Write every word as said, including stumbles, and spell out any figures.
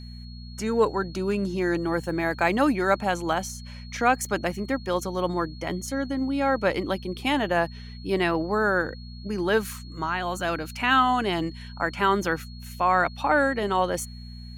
do what we're doing here in North America. I know Europe has less trucks, but I think they're built a little more denser than we are. But in, like in Canada, you know, we're we live miles out of town and our towns are far apart and all this.